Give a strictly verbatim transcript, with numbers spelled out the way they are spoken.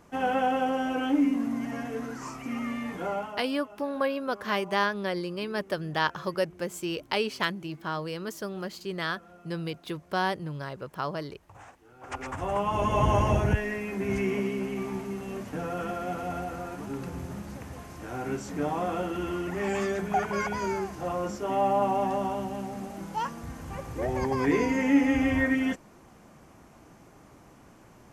ꯑꯌꯨꯛ ꯄꯨꯡ ꯃꯔꯤ ꯃꯈꯥꯏꯗ ꯉꯜꯂꯤꯉꯩ ꯃꯇꯝꯗ ꯍꯧꯒꯠꯄꯁꯤ ꯑꯩ ꯁꯥꯟꯇꯤ ꯐꯥꯎꯏ ꯑꯃꯁꯨꯡ ꯃꯁꯤꯅ ꯅꯨꯃꯤꯠ ꯆꯨꯞꯄ ꯅꯨꯡꯉꯥꯏꯕ ꯐꯥꯎꯍꯜꯂꯤ꯫